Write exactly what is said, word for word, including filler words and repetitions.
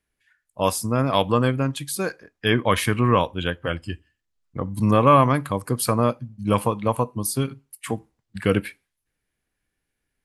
Aslında hani ablan evden çıksa ev aşırı rahatlayacak belki. Ya bunlara rağmen kalkıp sana laf, laf atması çok garip.